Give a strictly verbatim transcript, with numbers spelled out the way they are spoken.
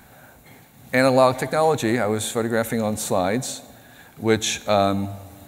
analog technology. I was photographing on slides, which um,